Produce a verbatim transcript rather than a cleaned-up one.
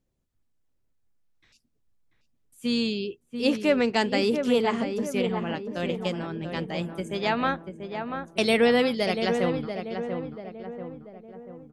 Sí, y es que me encanta, y es que las actuaciones como los actores, que no, me encanta. Este se llama El héroe débil de la clase uno.